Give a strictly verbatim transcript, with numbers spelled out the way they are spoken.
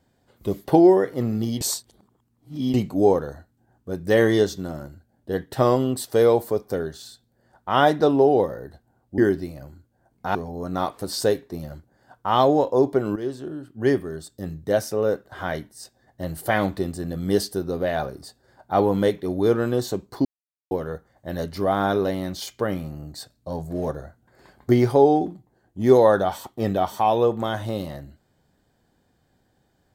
The poor and needy seek water, but there is none. Their tongues fail for thirst. I, the Lord, will hear them. I will not forsake them. I will open rivers in desolate heights and fountains in the midst of the valleys. I will make the wilderness a pool of water and a dry land springs of water. Behold, you are the, in the hollow of my hand.